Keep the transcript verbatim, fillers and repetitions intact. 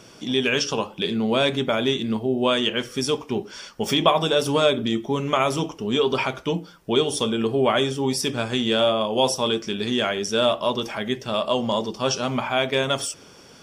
للعشرة، لأنه واجب عليه إنه هو يعف زوجته. وفي بعض الأزواج بيكون مع زوجته يقضي حاجته ويوصل للي هو عايزه ويسيبها هي وصلت للي هي عايزاه، قضت حاجتها أو ما قضتهاش، أهم حاجة نفسه.